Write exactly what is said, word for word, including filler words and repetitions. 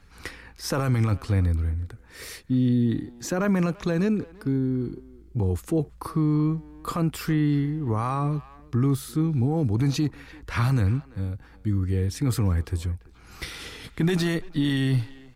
사라 맥락클랜의 노래입니다. 이 사라 맥락클랜은 그 뭐 포크, 컨트리, 락, 블루스 뭐 뭐든지 다 하는 미국의 싱어송라이터죠. 근데 이제 이